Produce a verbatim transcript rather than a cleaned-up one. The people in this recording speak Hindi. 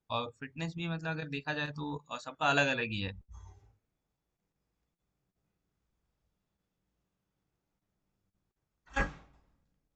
और फिटनेस भी मतलब अगर देखा जाए तो अ, सबका अलग अलग ही है।